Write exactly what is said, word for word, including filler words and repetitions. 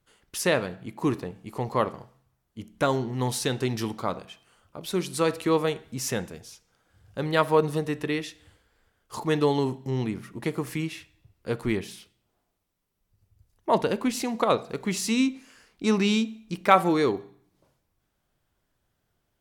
percebem e curtem e concordam e tão não se sentem deslocadas. Há pessoas de dezoito que ouvem e sentem-se. A minha avó de noventa e três recomendou um, um livro. O que é que eu fiz? Acolher-se. Malta, acolheci um bocado. Acolheci e li e cá vou eu.